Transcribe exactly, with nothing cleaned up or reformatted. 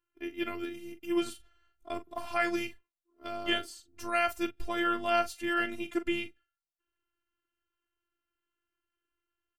You know, he, he was a, a highly uh, yes. drafted player last year, and he could be